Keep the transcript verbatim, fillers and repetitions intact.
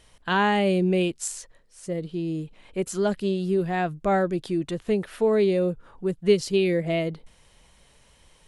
"Aye, mates," said he, "it's lucky you have Barbecue to think for you with this here head."